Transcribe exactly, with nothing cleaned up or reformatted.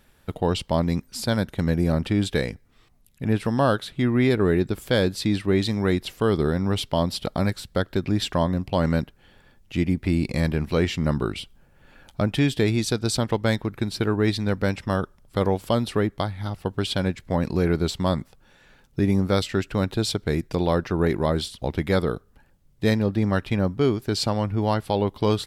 the corresponding Senate committee on Tuesday. In his remarks, he reiterated the Fed sees raising rates further in response to unexpectedly strong employment, G D P, and inflation numbers. On Tuesday, he said the central bank would consider raising their benchmark federal funds rate by half a percentage point later this month, leading investors to anticipate the larger rate rise altogether. Daniel DiMartino Booth is someone who I follow closely